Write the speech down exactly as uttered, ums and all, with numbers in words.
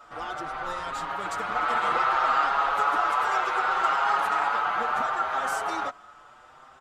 Rodgers play action fakes down. Look at it.